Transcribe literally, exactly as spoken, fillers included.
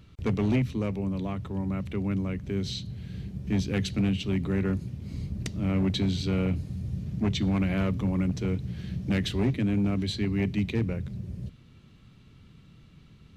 The belief level in the locker room after a win like this is exponentially greater, uh, which is uh, what you want to have going into next week. And then obviously we had D K back.